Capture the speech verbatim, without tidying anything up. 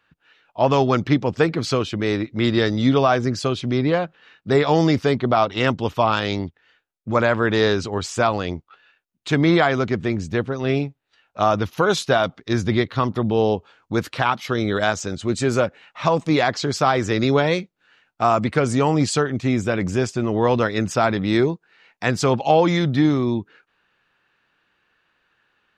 Although when people think of social media and utilizing social media, they only think about amplifying whatever it is or selling. To me, I look at things differently. Uh, the first step is to get comfortable with capturing your essence, which is a healthy exercise anyway, uh, because the only certainties that exist in the world are inside of you. And so if all you do